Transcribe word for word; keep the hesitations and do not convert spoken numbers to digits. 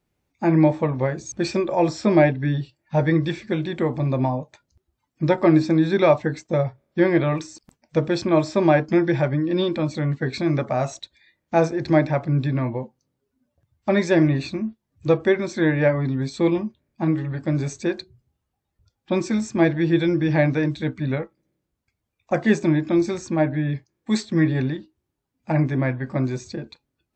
and muffled voice. Patient also might be having difficulty to open the mouth. The condition usually affects the young adults. The patient also might not be having any tonsil infection in the past, as it might happen de novo. On examination, the peritonsil area will be swollen and will be congested. Tonsils might be hidden behind the anterior pillar. Occasionally, tonsils might be pushed medially and they might be congested.